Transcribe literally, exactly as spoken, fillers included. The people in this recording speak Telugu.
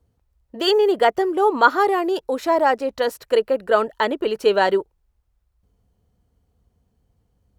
దీనిని గతంలో మహారాణి ఉషారాజే ట్రస్ట్ క్రికెట్ గ్రౌండ్ అని పిలిచేవారు.